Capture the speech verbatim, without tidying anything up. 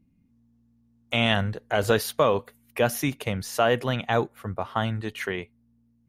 And, as I spoke, Gussie came sidling out from behind a tree.